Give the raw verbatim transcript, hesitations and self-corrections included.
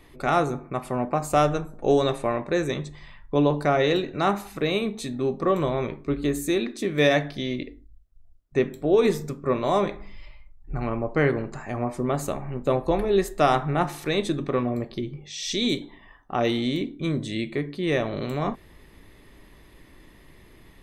No caso, na forma passada ou na forma presente, colocar ele na frente do pronome, porque se ele tiver aqui depois do pronome, não é uma pergunta, é uma afirmação. Então, como ele está na frente do pronome aqui, she, aí indica que é uma